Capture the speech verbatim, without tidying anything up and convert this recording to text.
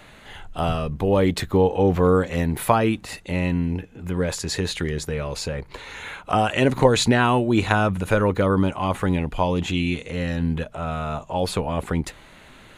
uh, boy to go over and fight, and the rest is history, as they all say. Uh, and, of course, now we have the federal government offering an apology and uh, also offering t-